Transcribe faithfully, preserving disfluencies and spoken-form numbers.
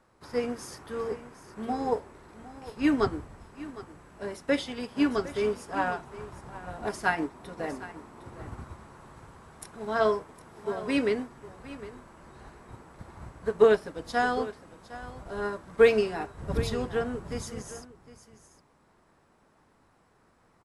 things to more human, especially human things are assigned to them. While for women, the birth of a child, uh, bringing up of children, this is